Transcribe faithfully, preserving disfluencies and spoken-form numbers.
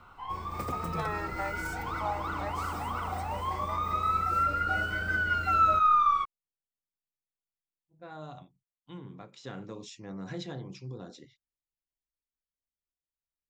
정말 날씨가 날씨 차가 음, 막히지 않는다고 치면은 한 시간이면 충분하지.